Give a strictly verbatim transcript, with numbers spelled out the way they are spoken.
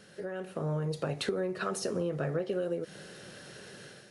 Ground followings by touring constantly and by regularly